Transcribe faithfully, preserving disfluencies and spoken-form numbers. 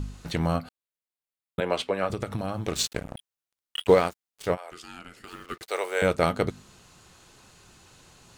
těma nejma, aspoň já to tak mám prostě, no. Jako já třeba doktorovi a tak, aby